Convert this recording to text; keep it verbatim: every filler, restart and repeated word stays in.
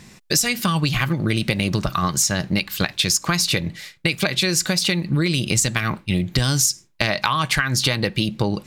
But so far, we haven't really been able to answer Nick Fletcher's question. Nick Fletcher's question really is about, you know, does uh, are transgender people